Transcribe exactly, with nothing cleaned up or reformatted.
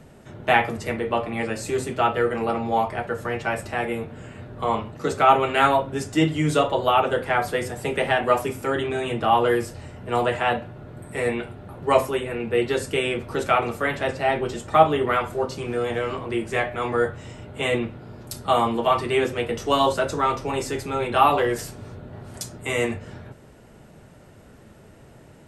back of the Tampa Bay Buccaneers. I seriously thought they were going to let him walk after franchise tagging um, Chris Godwin. Now, this did use up a lot of their cap space. I think they had roughly thirty million dollars and all they had in roughly, and they just gave Chris Godwin the franchise tag, which is probably around fourteen million dollars. I don't know the exact number. And um, Lavonte Davis making twelve, so that's around twenty-six million dollars. And